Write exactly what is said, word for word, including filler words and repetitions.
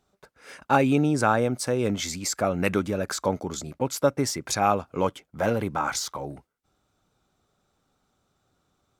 A jiný zájemce, jenž získal nedodělek z konkurzní podstaty, si přál loď velrybářskou.